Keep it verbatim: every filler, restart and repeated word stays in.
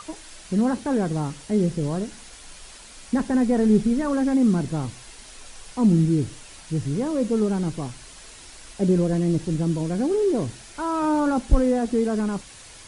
Oh, que no las tarda. Hay deseo, ¿vale? Ya están aquí a relucideu les han emmarcat. Oh, mon Dieu. Relucideu i tot l'hora fa. I de l'hora anem fins amb veure que volem jo. Oh, les polides i les han